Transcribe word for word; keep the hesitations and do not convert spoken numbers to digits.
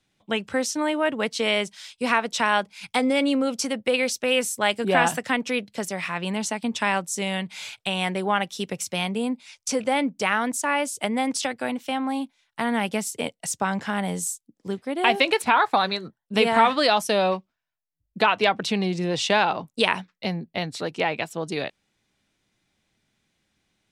like personally would, which is you have a child and then you move to the bigger space like across yeah. the country because they're having their second child soon and they want to keep expanding, to then downsize and then start going to family. I don't know. I guess it, SpawnCon is lucrative. I think it's powerful. I mean, they yeah. probably also got the opportunity to do the show. Yeah. And, and it's like, yeah, I guess we'll do it.